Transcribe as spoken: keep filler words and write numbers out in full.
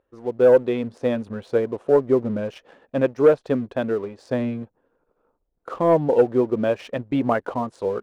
La Belle Dame Sans Merci before Gilgamesh and addressed him tenderly, saying, "Come, O Gilgamesh, and be my consort."